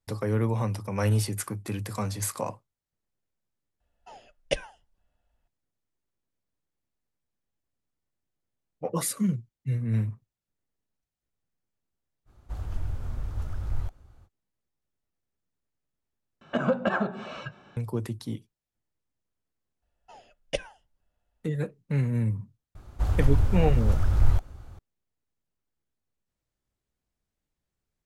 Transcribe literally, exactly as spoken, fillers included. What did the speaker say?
とか夜ご飯とか毎日作ってるって感じですか？あ、そう。うんうん。健康的。え、なうんうん。え、僕も、